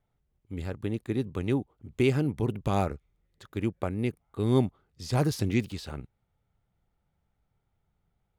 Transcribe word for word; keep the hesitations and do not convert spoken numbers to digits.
مہربٲنی کٔرتھ بٔنِو بییہِ ہَن بوردبار تہٕ کٔرِو پننہِ کٲم زیادٕ سنجیدگی سان۔